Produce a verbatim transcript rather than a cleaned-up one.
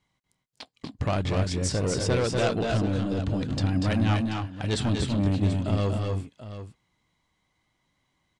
projects, et cetera, et cetera. That will come at another point in time. Right now, I just want the community of